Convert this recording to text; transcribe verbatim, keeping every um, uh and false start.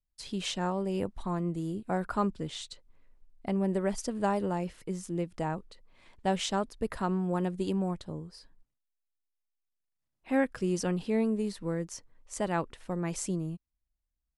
he shall lay upon thee are accomplished, and when the rest of thy life is lived out, thou shalt become one of the immortals." Heracles, on hearing these words, set out for Mycenae.